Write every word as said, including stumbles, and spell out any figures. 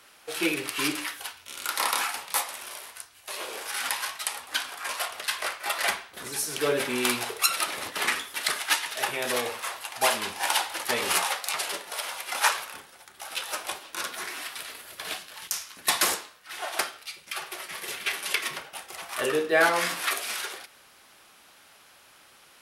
Kegel. This is going to be a handle button thing. Edit it down.